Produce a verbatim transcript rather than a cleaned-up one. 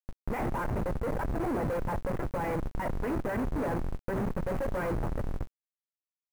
Next occupant this upcoming Monday at Bishop Bryan at three thirty p m for the Bishop Bryan office.